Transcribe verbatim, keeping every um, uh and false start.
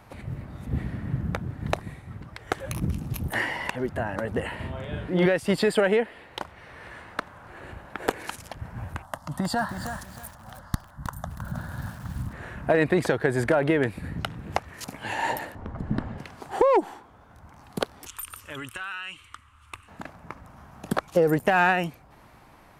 Every time, right there. Oh, yeah. You guys teach this right here? Teach that? Teach that? I didn't think so because it's God-given. Woo! Every time. Every time.